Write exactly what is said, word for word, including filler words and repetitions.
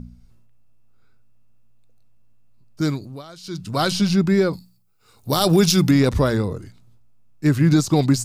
then why should why should you be a why would you be a priority if you're just gonna be